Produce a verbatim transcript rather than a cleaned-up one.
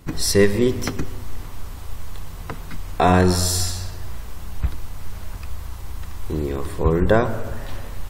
save it as in your folder